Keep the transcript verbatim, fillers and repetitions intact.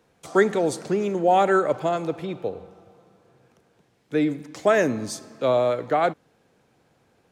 sprinkles clean water upon the people. They cleanse uh, God.